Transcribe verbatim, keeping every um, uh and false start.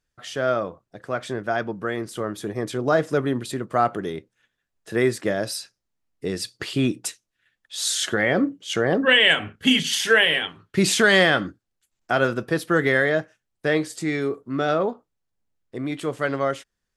Show, a collection of valuable brainstorms to enhance your life, liberty, and pursuit of property. Today's guest is Pete Schramm. Schramm? Schramm. Pete Schramm. Pete Schramm, out of the Pittsburgh area. Thanks to Mo, a mutual friend of ours,